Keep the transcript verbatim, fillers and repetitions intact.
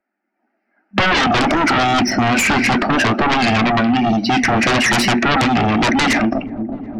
多元文工主义一词是指通晓多门语言的能力以及主张学习多门语言的立场等。